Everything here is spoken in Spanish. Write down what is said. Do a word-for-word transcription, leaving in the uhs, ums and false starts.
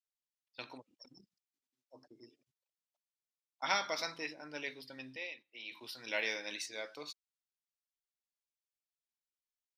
Son como... Ajá, pasantes, ándale justamente, y justo en el área de análisis de datos.